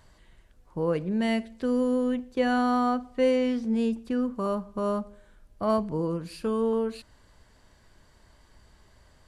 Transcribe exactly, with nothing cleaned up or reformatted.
hogy meg tudja főzni tyúha a borsós.